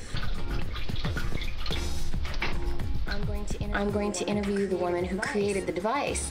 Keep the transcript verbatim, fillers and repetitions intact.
I'm going to interview the woman who created the device.